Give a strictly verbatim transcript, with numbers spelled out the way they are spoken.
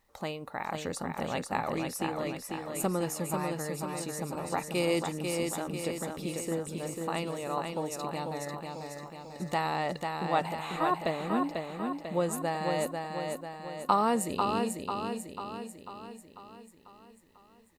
plane crash plane or something crash like that, or you like see that, like, see like some of the survivors, some and you see some of the wreckage, and you see some different pieces, and then finally it all pulls together that what had happened was that Ozzy